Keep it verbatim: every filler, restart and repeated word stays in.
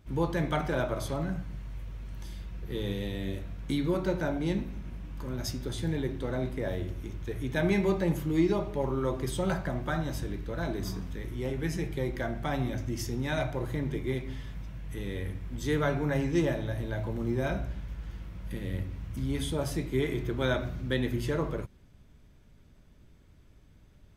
vota en parte a la persona eh, y vota también con la situación electoral que hay, ¿viste? Y también vota influido por lo que son las campañas electorales, ¿viste? Y hay veces que hay campañas diseñadas por gente que eh, lleva alguna idea en la, en la comunidad eh, y eso hace que este, pueda beneficiar o perjudicar.